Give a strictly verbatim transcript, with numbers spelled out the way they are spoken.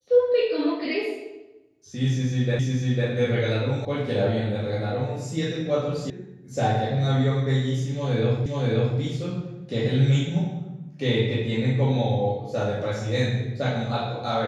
Supi, ¿cómo crees? Sí, sí, sí, le sí, sí, le le regalaron un cualquier avión, le regalaron un siete cuatro siete, o sea, que es un avión bellísimo de dos de dos pisos, que es el mismo que que tiene como, o sea, de presidente. O sea, como a a ver